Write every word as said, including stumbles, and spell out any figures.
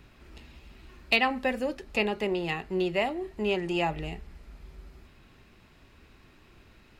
Era un perdut que no temia ni Déu ni el diable.